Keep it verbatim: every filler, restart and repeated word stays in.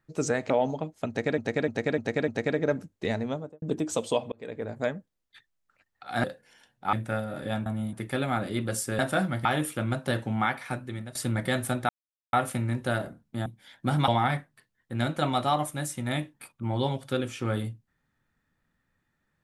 انت زي كعمره، فانت كده انت كده انت كده انت كده انت كده كده بت- يعني مهما تعمل بتكسب صحبه كده كده، فاهم؟ أ- انت يعني تتكلم على ايه؟ بس انا فاهمك. عارف لما انت يكون معاك حد من نفس المكان، فانت عارف ان انت يعني مهما هو معاك، انما انت لما تعرف ناس هناك الموضوع مختلف شوية.